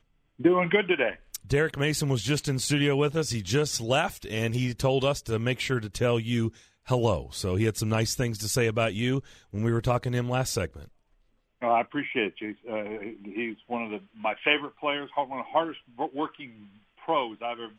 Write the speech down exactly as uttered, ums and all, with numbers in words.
Doing good today. Derek Mason was just in studio with us. He just left, and he told us to make sure to tell you hello. So he had some nice things to say about you when we were talking to him last segment. Oh, I appreciate it, uh, he's one of the, my favorite players, one of the hardest working pros I've ever